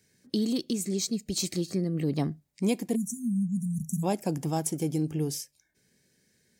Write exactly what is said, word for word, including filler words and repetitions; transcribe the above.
или излишне впечатлительным людям. Некоторые темы мы будем маркировать как двадцать один плюс.